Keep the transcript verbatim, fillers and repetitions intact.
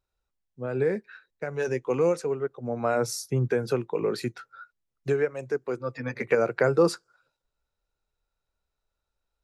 ¿vale? Cambia de color, se vuelve como más intenso el colorcito. Y obviamente, pues no tiene que quedar caldoso.